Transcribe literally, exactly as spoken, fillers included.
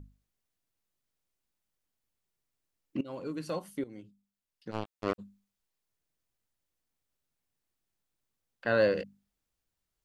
Não, eu vi só o filme. Ah, cara,